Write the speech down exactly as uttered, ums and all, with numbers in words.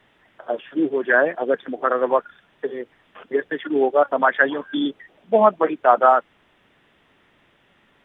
शुरू हो जाए। अगरचे मुकर्रर वक्त से देर से शुरू होगा। तमाशाइयों की बहुत बड़ी तादाद